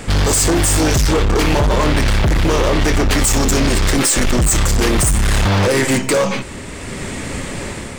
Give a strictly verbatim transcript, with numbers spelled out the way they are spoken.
Was willst du, ich rap immer an die, guck mal an, Digga, Beats, wo du nicht klingst, wie du zu klingst. Ey, wie geil.